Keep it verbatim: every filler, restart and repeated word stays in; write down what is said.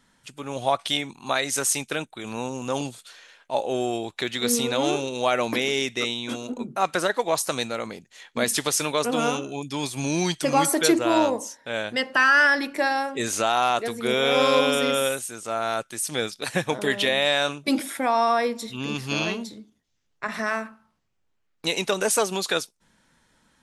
tipo, num rock mais assim, tranquilo. Não, não o, o que eu digo assim, Uhum. não o Iron Maiden, um, apesar que eu gosto também do Iron Maiden, mas tipo assim, não gosto de, Aham. um, um- de uns muito, Você muito gosta, tipo, pesados. É. Metallica, Exato, Guns N' Roses, Guns, exato, isso mesmo. O Pearl ah, Jam. Pink Floyd, Pink Uhum. Floyd, Ahá. E- Então, dessas músicas.